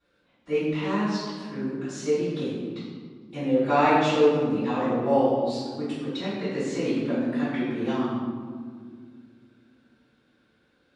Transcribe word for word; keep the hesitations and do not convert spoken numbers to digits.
They passed through a city gate, and their guide showed them the outer walls, which protected the city from the country beyond.